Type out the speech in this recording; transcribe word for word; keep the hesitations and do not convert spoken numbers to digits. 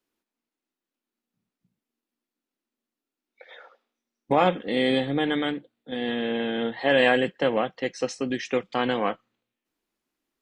Var. E, hemen hemen e, her eyalette var. Texas'ta da üç dört tane var.